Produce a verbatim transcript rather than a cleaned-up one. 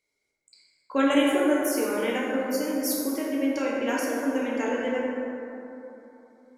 Con la Rifondazione la produzione di scooter diventò il pilastro fondamentale della